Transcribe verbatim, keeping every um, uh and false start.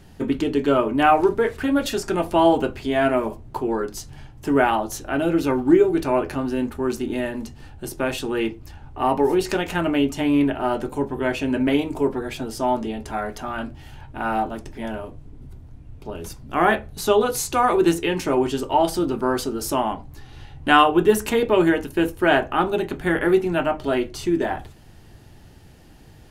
It'll be good to go. Now we're pretty much just going to follow the piano chords throughout. I know there's a real guitar that comes in towards the end especially, uh, but we're just going to kind of maintain uh, the chord progression, the main chord progression of the song the entire time, uh, like the piano plays. Alright, so let's start with this intro, which is also the verse of the song. Now with this capo here at the fifth fret, I'm going to compare everything that I play to that.